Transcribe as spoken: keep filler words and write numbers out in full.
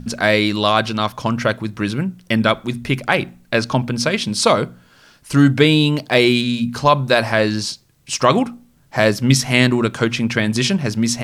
a large enough contract with Brisbane, end up with pick eight as compensation. So, through being a club that has struggled, has mishandled a coaching transition, has mishandled